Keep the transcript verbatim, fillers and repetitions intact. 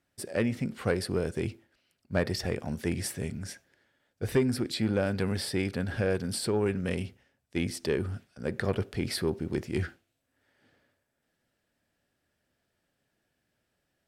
anything praiseworthy, meditate on these things. The things which you learned and received and heard and saw in me, these do, and the God of peace will be with you.